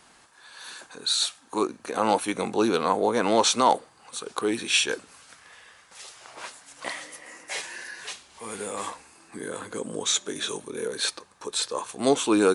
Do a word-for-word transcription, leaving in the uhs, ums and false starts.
It's, I don't know if you can believe it or not, we're getting more snow. It's like crazy shit. But uh, yeah, I got more space over there. I st put stuff. Mostly uh,